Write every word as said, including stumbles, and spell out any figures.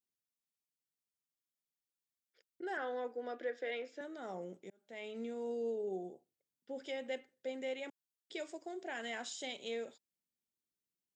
Não, alguma preferência não. Eu tenho porque dependeria do que eu for comprar, né, a Shein eu